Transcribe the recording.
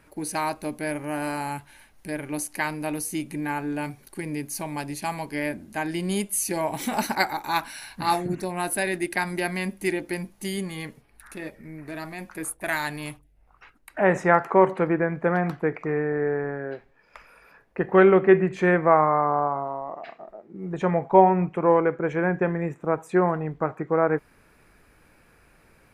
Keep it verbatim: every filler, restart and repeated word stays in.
accusato per, eh, per lo scandalo Signal, quindi insomma diciamo che dall'inizio ha, ha- ha avuto una serie di cambiamenti repentini che mh, veramente strani. Eh, si è accorto evidentemente che, che quello che diceva, diciamo, contro le precedenti amministrazioni, in particolare